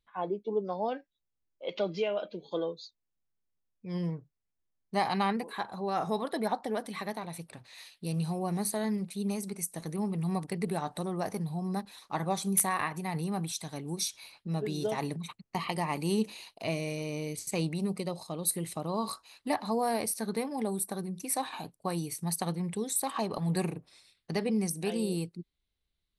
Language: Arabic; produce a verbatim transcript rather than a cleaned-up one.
عليه طول النهار تضييع وقت وخلاص. امم لا، انا عندك حق. هو هو برضه بيعطل وقت الحاجات على فكره. يعني هو مثلا في ناس بتستخدمه بان هم بجد بيعطلوا الوقت، ان هم اربعة وعشرين ساعه قاعدين عليه، ما بيشتغلوش، ما بالظبط. بيتعلموش حتى حاجه عليه. آه سايبينه كده وخلاص للفراغ. لا، هو استخدامه لو استخدمتيه صح كويس، ما استخدمتوش صح هيبقى مضر. فده بالنسبه ايوه. لي